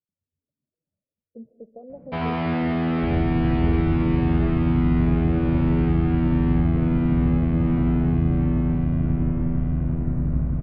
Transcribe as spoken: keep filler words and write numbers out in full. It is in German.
Insbesondere